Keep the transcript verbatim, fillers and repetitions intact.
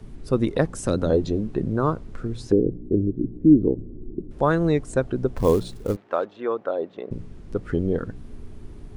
So the exiled Daijin did not persist in his refusal, but finally accepted the post of Dajio Daijin, the premier.